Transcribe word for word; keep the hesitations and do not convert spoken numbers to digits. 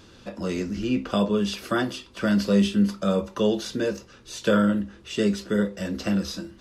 He published French translations of Goldsmith, Sterne, Shakespeare, and Tennyson.